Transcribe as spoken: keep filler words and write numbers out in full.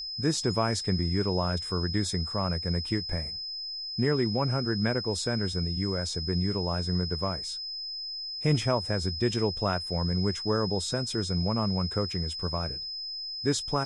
This device can be utilized for reducing chronic and acute pain. Nearly one hundred medical centers in the U S have been utilizing the device. Hinge Health has a digital platform in which wearable sensors and one-on-one coaching is provided. This platform